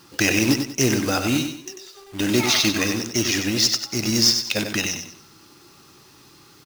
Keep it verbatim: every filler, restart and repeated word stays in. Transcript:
Perrine est le mari de l'écrivaine et juriste Élise Galperin.